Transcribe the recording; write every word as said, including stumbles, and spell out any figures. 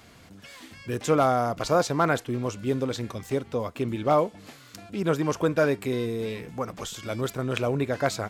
De hecho, la pasada semana estuvimos viéndoles en concierto aquí en Bilbao y nos dimos cuenta de que, bueno, pues la nuestra no es la única casa